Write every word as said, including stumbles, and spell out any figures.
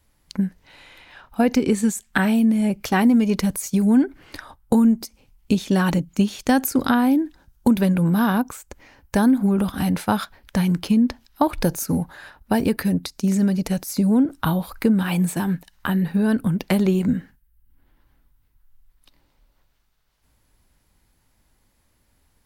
Heute ist es eine kleine Meditation und ich lade dich dazu ein und wenn du magst, dann hol doch einfach dein Kind auch dazu, weil ihr könnt diese Meditation auch gemeinsam anhören und erleben.